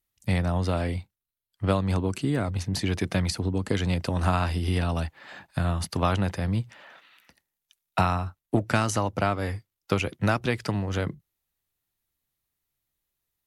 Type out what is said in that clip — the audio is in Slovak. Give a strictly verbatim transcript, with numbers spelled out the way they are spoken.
je naozaj veľmi hlboký a myslím si, že tie témy sú hlboké, že nie je to len ha, hi, hi, ale sú to vážne témy. A ukázal práve to, že napriek tomu, že